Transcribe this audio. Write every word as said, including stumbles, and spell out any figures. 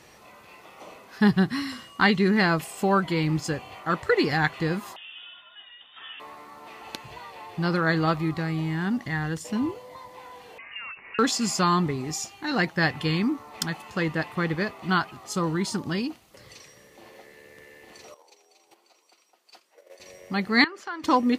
I do have four games that are pretty active. Another I Love You, Diane. Addison. Versus Zombies. I like that game. I've played that quite a bit. Not so recently. My grandson told me